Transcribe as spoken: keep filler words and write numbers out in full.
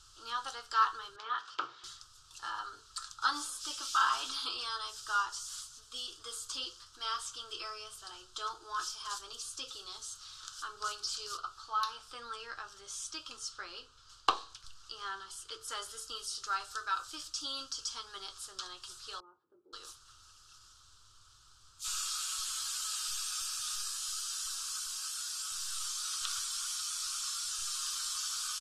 Now that I've got my mat um, unstickified and I've got the, this tape masking the areas that I don't want to have any stickiness, I'm going to apply a thin layer of this stick and spray. And it says this needs to dry for about fifteen to ten minutes, and then I can peel off the blue.